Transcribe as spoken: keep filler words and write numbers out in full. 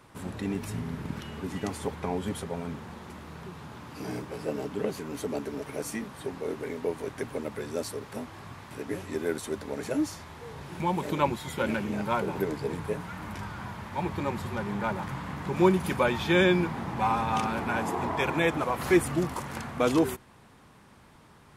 voter le président sortant aux yeux, c'est pas moi. Parce qu'on a droit, si nous sommes en démocratie, si on peut voter pour le président sortant, très bien, je leur souhaite bonne chance. Moi, je suis en train de Lingala. Moi, je suis en train de Lingala. Tout le monde qui est jeune, sur Internet, sur Facebook,